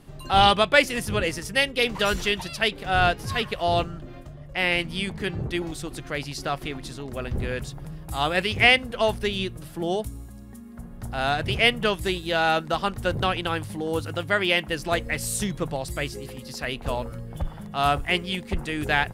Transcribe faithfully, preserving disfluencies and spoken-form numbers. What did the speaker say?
Uh, but basically, this is what it is. It's an endgame dungeon to take uh, to take it on, and you can do all sorts of crazy stuff here, which is all well and good. Um, at the end of the floor, uh, at the end of the uh, the hunt, the ninety-nine floors, at the very end, there's like a super boss basically for you to take on, um, and you can do that